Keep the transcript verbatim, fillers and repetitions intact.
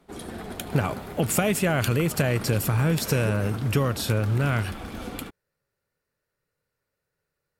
Nou, op vijfjarige leeftijd uh, verhuisde George uh, naar